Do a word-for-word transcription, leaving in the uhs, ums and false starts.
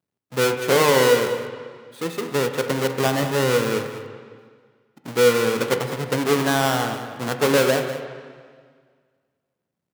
De hecho, sí, sí, de hecho tengo planes de, de lo que pasa es que tengo una, una colega